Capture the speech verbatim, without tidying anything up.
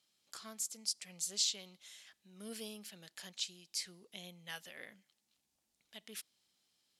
constant transition, moving from a country to another. But before